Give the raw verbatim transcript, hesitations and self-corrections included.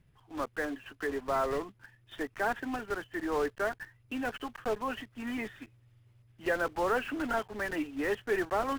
έχουμε απέναντι στο περιβάλλον, σε κάθε μας δραστηριότητα, είναι αυτό που θα δώσει τη λύση. Για να μπορέσουμε να έχουμε ένα υγιές περιβάλλον